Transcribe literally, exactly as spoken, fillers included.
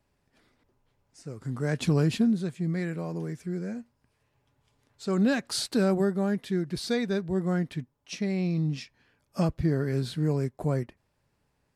So congratulations if you made it all the way through that. So next, uh, we're going to, to say that we're going to change up here is really quite